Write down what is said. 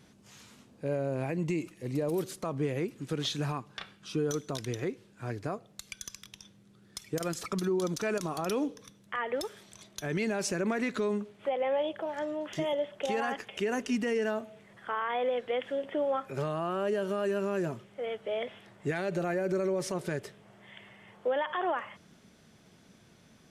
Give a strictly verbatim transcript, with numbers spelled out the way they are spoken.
آه عندي الياغورت الطبيعي، نفرش لها شويه ياغورت طبيعي هكذا. يلا نستقبلوا مكالمه. الو الو امينه، السلام عليكم. السلام عليكم عمو فارس، كي راك كي راكي دايره؟ غايه لاباس وانتوما؟ غايه غايه غايه لاباس. يا درا يا درا الوصفات ولا اروح.